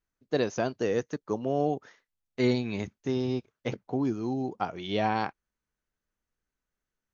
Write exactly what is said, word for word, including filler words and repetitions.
Interesante este, como en este Scooby-Doo había